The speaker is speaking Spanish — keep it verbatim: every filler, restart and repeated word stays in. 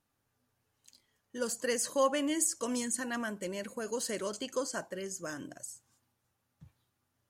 Los tres jóvenes comienzan a mantener juegos eróticos a tres bandas.